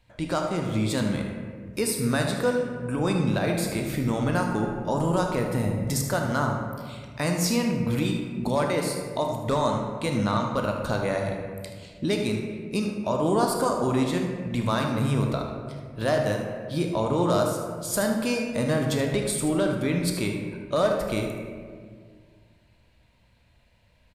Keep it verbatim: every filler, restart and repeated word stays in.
Antarctica के reason में इस मैजिकल ग्लोइंग लाइट्स के फिनोमेना को ऑरोरा कहते हैं, जिसका नाम ancient Greek goddess of dawn के नाम पर रखा गया है। लेकिन इन ऑरोरास का ओरिजिन डिवाइन नहीं होता, रैदर ये ऑरोरास सन के एनर्जेटिक सोलर विंड्स के अर्थ के